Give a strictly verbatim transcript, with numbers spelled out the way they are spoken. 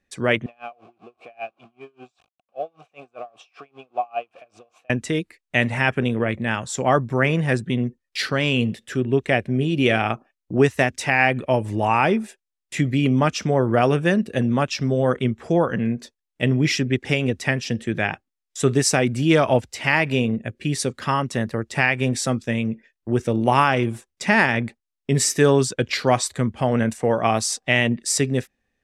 So right now, we look at use all the things that are streaming live as authentic and happening right now. So our brain has been trained to look at media with that tag of live to be much more relevant and much more important, and we should be paying attention to that. So this idea of tagging a piece of content or tagging something with a live tag instills a trust component for us and signifies